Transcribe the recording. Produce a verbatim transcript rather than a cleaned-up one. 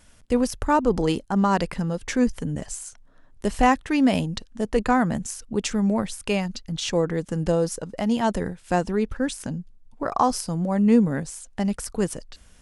There was probably a modicum of truth in this. The fact remained that the garments, which were more scant and shorter than those of any other feathery person, were also more numerous and exquisite.